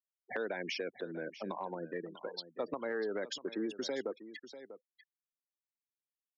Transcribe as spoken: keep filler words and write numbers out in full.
paradigm shift in the, in the online dating space. That's not my area of expertise per se, but